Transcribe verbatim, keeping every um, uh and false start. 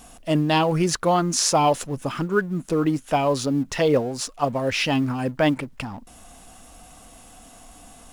and now he's gone south with one hundred thirty thousand taels of our Shanghai bank account.